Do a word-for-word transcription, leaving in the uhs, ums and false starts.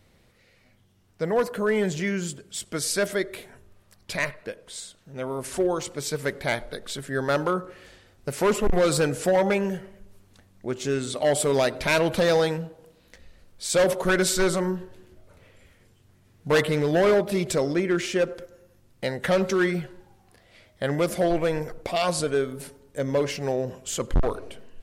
The North Koreans used specific tactics, and there were four specific tactics, if you remember. The first one was informing, which is also like tattletaling, self-criticism, breaking loyalty to leadership and country, and withholding positive emotional support.